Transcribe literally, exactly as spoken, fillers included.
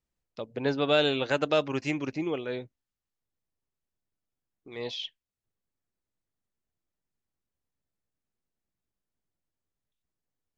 طب بالنسبة بقى للغدا بقى، بروتين بروتين ولا ايه؟ ماشي.